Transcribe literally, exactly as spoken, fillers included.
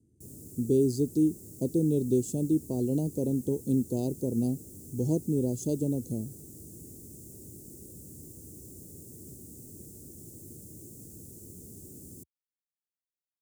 ਬੇਇੱਜ਼ਤੀ ਅਤੇ ਨਿਰਦੇਸ਼ਾਂ ਦੀ ਪਾਲਣਾ ਕਰਨ ਤੋਂ ਇਨਕਾਰ ਕਰਨਾ ਬਹੁਤ ਨਿਰਾਸ਼ਾਜਨਕ ਹੈ।